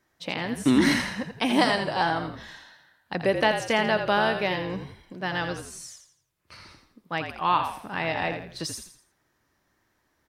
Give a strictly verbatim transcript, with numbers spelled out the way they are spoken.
chance. Mm-hmm. and um, I bit that stand-up bug, and then I was like off. I, I just